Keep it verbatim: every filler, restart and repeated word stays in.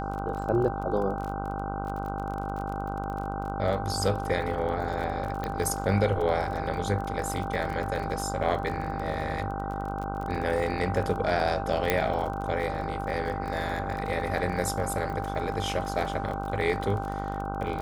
خلف حضارة. اه بالظبط، يعني هو الاسكندر هو نموذج كلاسيكي عامة للصراع بين آه، إن إن أنت تبقى طاغية أو عبقري. يعني فاهم احنا، يعني هل الناس مثلا بتخلد الشخص عشان عبقريته، ولا